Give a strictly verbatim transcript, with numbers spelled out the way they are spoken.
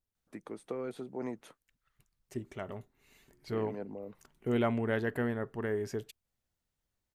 ticos, todo eso es bonito. Sí, claro. Sí, Eso, mi hermano. lo de la muralla, caminar por ahí debe ser